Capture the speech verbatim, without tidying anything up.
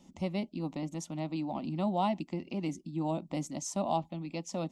pivot your business whenever you want. You know why? Because it is your business. So often we get so